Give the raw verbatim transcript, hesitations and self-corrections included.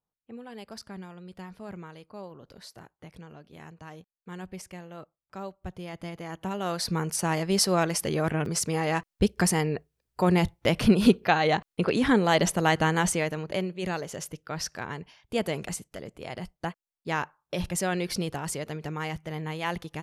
Ja mulla ei koskaan ollut mitään formaalia koulutusta teknologiaan, tai mä oon opiskellut kauppatieteitä ja talousmantsaa ja visuaalista journalismia ja pikkasen konetekniikkaa ja niin kuin ihan laidasta laitaan asioita, mutta en virallisesti koskaan tietojenkäsittelytiedettä. Ja ehkä se on yksi niitä asioita, mitä mä ajattelen näin jälkikäteen,